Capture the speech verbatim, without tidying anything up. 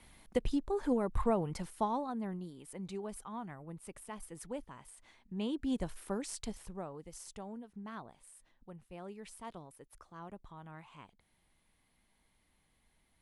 The people who are prone to fall on their knees and do us honor when success is with us may be the first to throw the stone of malice when failure settles its cloud upon our head.